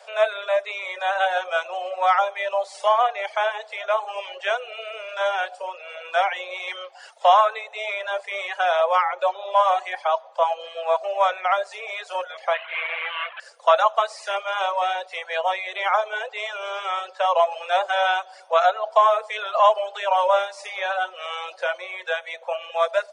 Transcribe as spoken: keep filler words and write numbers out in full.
الذين آمنوا وعملوا الصالحات لهم جنات النعيم خالدين فيها وعد الله حقا وهو العزيز الحكيم خلق السماوات بغير عمد ترونها وألقى في الأرض رواسي أن تميد بكم وبث